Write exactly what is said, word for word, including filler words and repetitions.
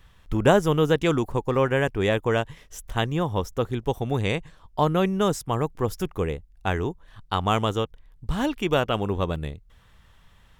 টুডা জনজাতীয় লোকসকলৰ দ্বাৰা তৈয়াৰ কৰা স্থানীয় হস্তশিল্পসমূহে অনন্য স্মাৰক প্ৰস্তুত কৰে আৰু আমাৰ মাজত ভাল কিবা এটা মনোভাৱ আনে।